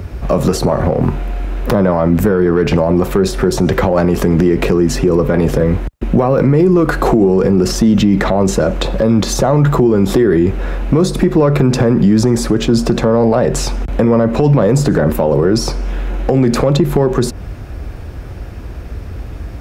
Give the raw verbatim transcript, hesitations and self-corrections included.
of the smart home. I know I'm very original, I'm the first person to call anything the Achilles heel of anything. While it may look cool in the C G concept, and sound cool in theory, most people are content using switches to turn on lights. And when I polled my Instagram followers, only twenty-four percent